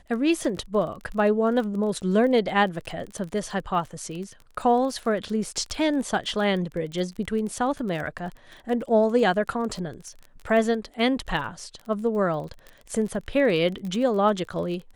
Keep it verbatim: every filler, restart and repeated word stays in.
A recent book by one of the most learned advocates of this hypothesis calls for at least ten such land bridges between South America and all the other continents, present and past, of the world, since a period geologically